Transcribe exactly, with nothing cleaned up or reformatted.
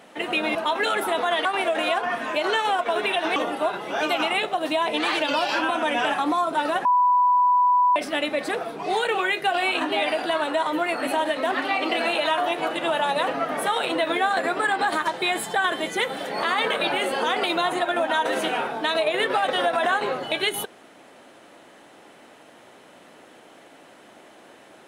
அவ்வளோ ஒரு சிறப்பான அண்ணாமையினுடைய எல்லா பகுதிகளுமே இருக்கும். இந்த நிறைவு பகுதியா இன்னைக்கு நம்ம கும்பமணிக்கல் அம்மாவுக்காக நடைபெற்று ஊர் முழுக்கவே இந்த இடத்துல வந்து அம்முடைய பிரசாதத்தை இன்றைக்கு எல்லாருமே கொடுத்துட்டு வராங்க. ஸோ இந்த விழா ரொம்ப ரொம்ப ஹாப்பியஸ்டா இருந்துச்சு. அண்ட் இட் இஸ் அன்இமேஜினபிள் ஒன்றா இருந்துச்சு. நாங்கள் எதிர்பார்த்ததை விட இட் இஸ்